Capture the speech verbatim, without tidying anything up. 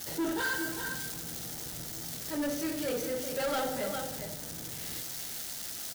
And the suitcase is still open.